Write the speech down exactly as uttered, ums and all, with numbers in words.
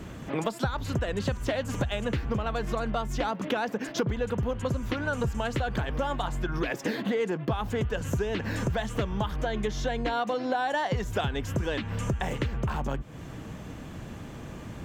Was labst du denn? Ich hab's Zelt beendet. Normalerweise sollen Bars ja begeistern. Stabiler kaputt, muss im Füllen, das Meister kein Plan, was der Rest. Jede Bar fehlt der Sinn. Western macht ein Geschenk, aber leider ist da nichts drin. Ey, aber